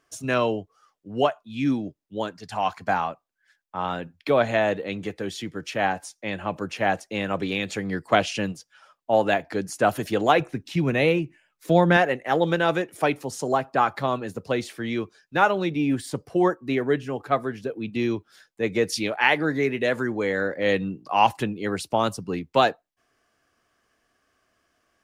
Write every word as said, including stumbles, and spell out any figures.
us know what you want to talk about. Uh, go ahead and get those super chats and Humper chats in. I'll be answering your questions, all that good stuff. If you like the Q and A format, an element of it, Fightful Select dot com is the place for you. Not only do you support the original coverage that we do that gets, you know, aggregated everywhere and often irresponsibly, but